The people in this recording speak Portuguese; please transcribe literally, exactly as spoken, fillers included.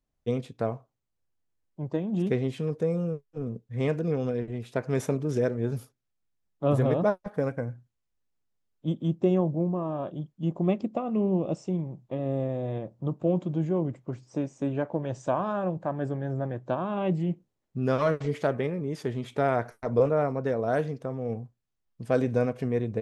gente e tal. Que Entendi. a gente não tem renda nenhuma, a gente tá começando do zero mesmo. Mas é muito Aham. bacana, cara. E, e tem alguma. E, e como é que tá no, assim, é, no ponto do jogo? Tipo, vocês vocês já começaram, tá mais ou menos na metade? Não, a gente tá bem no início, a gente tá acabando a modelagem, estamos validando a primeira